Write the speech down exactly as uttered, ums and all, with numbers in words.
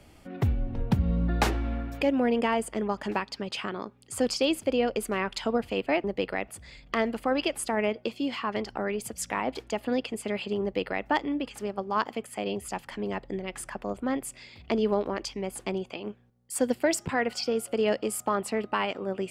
Good morning guys, and welcome back to my channel. So today's video is my October favorite, the Big Reds. And before we get started, if you haven't already subscribed, definitely consider hitting the big red button because we have a lot of exciting stuff coming up in the next couple of months and you won't want to miss anything. So the first part of today's video is sponsored by Lily